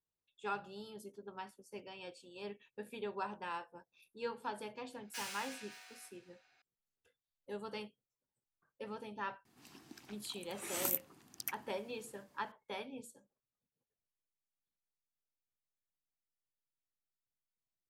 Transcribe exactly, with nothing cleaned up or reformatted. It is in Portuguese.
joguinhos e tudo mais pra você ganhar dinheiro. Meu filho, eu guardava. E eu fazia questão de ser a mais rico possível. Eu vou, ten... eu vou tentar. Mentira, é sério. Até nisso. Até nisso.